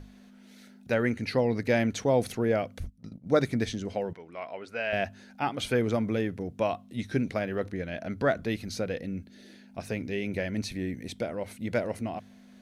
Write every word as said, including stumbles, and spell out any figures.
They're in control of the game, twelve three up. Weather conditions were horrible. Like, I was there. Atmosphere was unbelievable, but you couldn't play any rugby in it. And Brett Deacon said it in, I think, the in-game interview. It's better off. You're better off not